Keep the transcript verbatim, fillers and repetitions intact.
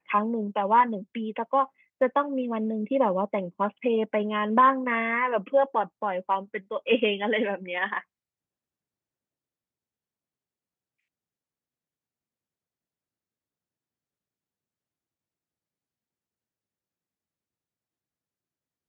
ครั้งหนึ่งแต่ว่าหนึ่งปีตั๊กก็จะต้องมีวันหนึ่งที่แบบว่าแต่งคอสเพลย์ไปงานบ้างนะแบบเพื่อปลดปล่อยความเป็นตัวเองอะไรแบบเนี้ยค่ะ